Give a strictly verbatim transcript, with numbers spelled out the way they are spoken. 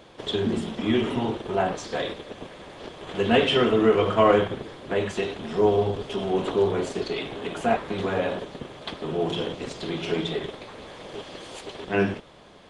to this beautiful landscape. The nature of the River Corrib makes it draw towards Galway City, exactly where the water is to be treated. And